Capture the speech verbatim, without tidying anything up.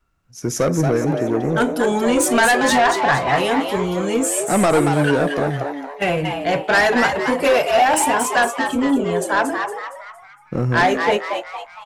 Você sabe o nome? Antunes, Marabujá é a praia. Aí Antunes... Ah, Marabujá é a praia. É, é praia... Porque é assim, uma cidade pequenininha, sabe? Uhum. Aí tem